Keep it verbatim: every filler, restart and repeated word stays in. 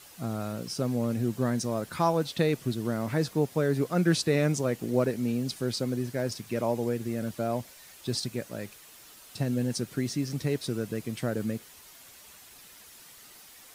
uh, someone who grinds a lot of college tape, who's around high school players, who understands like what it means for some of these guys to get all the way to the N F L just to get like ten minutes of preseason tape so that they can try to make